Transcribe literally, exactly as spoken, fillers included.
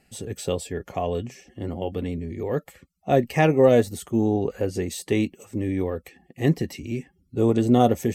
Excelsior College in Albany, New York. I'd categorize the school as a State of New York entity, though it is not officially